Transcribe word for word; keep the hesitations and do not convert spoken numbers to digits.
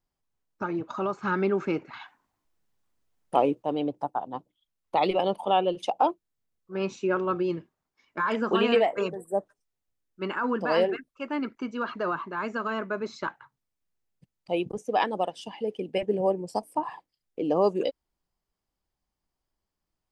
طيب خلاص هعمله فاتح. طيب تمام اتفقنا. تعالي بقى ندخل على الشقة. ماشي يلا بينا. عايزة قولي لي أغير بقى ايه الباب بالظبط من أول بقى تغيري. الباب كده، نبتدي واحدة واحدة. عايزة أغير باب الشقة. طيب بصي بقى، انا برشح لك الباب اللي هو المصفح، اللي هو بيبقى